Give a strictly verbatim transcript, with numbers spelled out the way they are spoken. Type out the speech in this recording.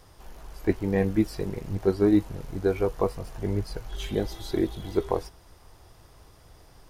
С такими амбициями непозволительно и даже опасно стремиться к членству в Совете Безопасности.